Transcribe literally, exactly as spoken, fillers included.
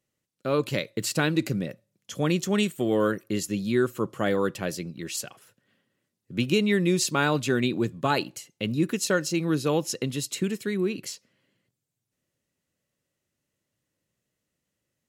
Okay, it's time to commit. twenty twenty-four is the year for prioritizing yourself. Begin your new smile journey with Byte, and you could start seeing results in just two to three weeks.